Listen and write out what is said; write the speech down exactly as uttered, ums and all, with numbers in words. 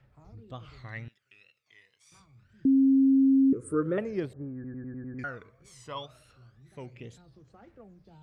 behind it is. For many of you are self-focused